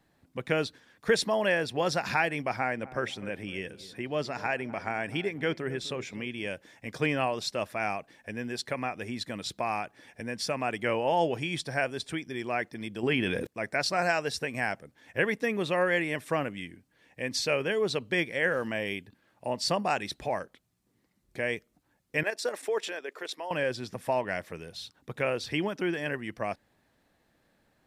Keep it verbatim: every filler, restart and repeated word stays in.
Because Chris Moniz wasn't hiding behind the person that he is. He wasn't hiding behind. He didn't go through his social media and clean all this stuff out, and then this come out that he's going to spot, and then somebody go, oh, well, he used to have this tweet that he liked, and he deleted it. Like, that's not how this thing happened. Everything was already in front of you. And so there was a big error made on somebody's part, okay? And it's unfortunate that Chris Moniz is the fall guy for this because he went through the interview process.